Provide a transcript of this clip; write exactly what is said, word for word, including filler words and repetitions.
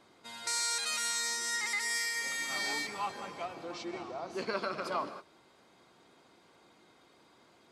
They're shooting gas? Yeah.